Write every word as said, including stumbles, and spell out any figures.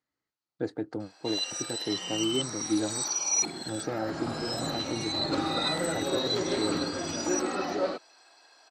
respecto a una política que está viviendo. Digamos, no sé, a veces yo antes de que salga como que